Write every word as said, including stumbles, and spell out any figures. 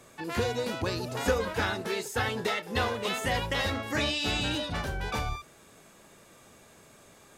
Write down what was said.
couldn't wait, so Congress signed that note and set them free.